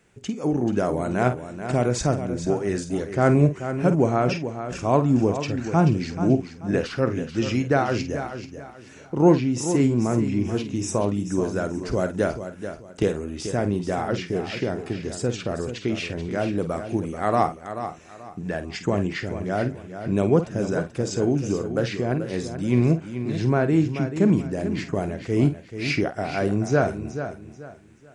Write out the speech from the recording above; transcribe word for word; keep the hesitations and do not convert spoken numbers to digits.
تی ئەو ڕووداوانە کارەسات بوو بۆ ئێزدیەکان و هەروەهاش خاڵی وەرچەرخانیش بوو لە شەڕی دژی داعشدا. ڕۆژی سێی مانگی هەشتی ساڵی دوو هەزار و چواردە تێرۆریستانی داعش هێرشیان کردە سەر شارۆچکەی شەنگال لە باکووری عێراق. دانیشتوانی شەنگال نەوەت هەزار کەسە و زۆر بەشیان ئێزدین و ژمارەیەکی کەمی دانیشتوانەکەی شیعە ئاینزان.